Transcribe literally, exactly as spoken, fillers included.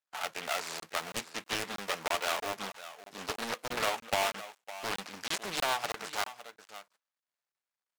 hat ihn also sozusagen mitgegeben, dann war der oben in der Umlaufbahn und in diesem Jahr hat er gesagt,